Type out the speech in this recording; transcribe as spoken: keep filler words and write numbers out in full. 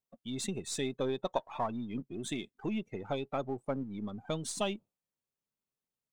而星期四對德國下議院表示，土耳其係大部分移民向西